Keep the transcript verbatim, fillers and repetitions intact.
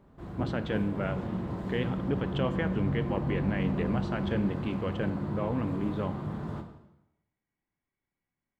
massage chân, và cái Đức Phật cho phép dùng cái bọt biển này để massage chân, để kỳ cọ chân, đó cũng là một lý do.